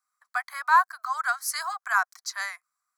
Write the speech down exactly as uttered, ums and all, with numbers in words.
पठेबाक गौरव सेहो प्राप्त छै।